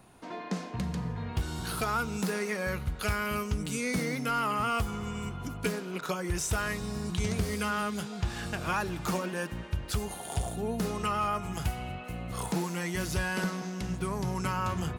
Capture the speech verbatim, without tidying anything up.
خنده غمگینم، پلکای سنگینم، الکل تو خونم، خونه زندونم.